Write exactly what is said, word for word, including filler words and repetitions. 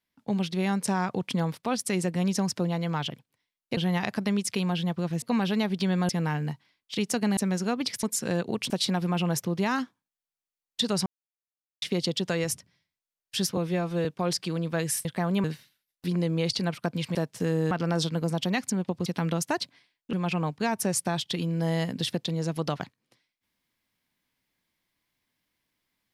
umożliwiająca uczniom w Polsce i za granicą spełnianie marzeń. Marzenia akademickie i marzenia profesjonalne. Marzenia widzimy emocjonalne. Czyli co chcemy zrobić? Chcąc uczyć stać się na wymarzone studia, czy to są w świecie, czy to jest przysłowiowy polski uniwersytet, mieszkają nie w innym mieście, na przykład niż uniwersytet ma dla nas żadnego znaczenia, chcemy po prostu się tam dostać, wymarzoną pracę, staż czy inne doświadczenie zawodowe.